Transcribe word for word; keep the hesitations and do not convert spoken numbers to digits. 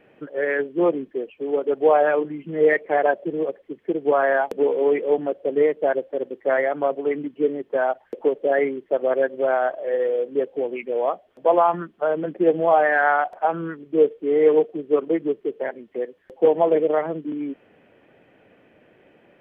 زۆری پێشوە دەبواە ئەو لیژنەیە کاراتر و ئەکتیڤتر بواە بۆ ئەوەی ئەو مەسەلەیە چارەسەر بکایە ئەمە بڵێن بجێنێتە کۆتایی سەبارەت بە لێکۆڵینەوە. بەڵام من پێم وایە ئەم دۆسیەیە وەکو زۆربەی دۆسیەکانی تر کۆمەڵێک ڕەهەندی